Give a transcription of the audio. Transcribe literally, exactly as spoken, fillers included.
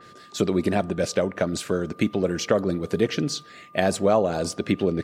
so that we can have the best outcomes for the people that are struggling with addictions, as well as the people in the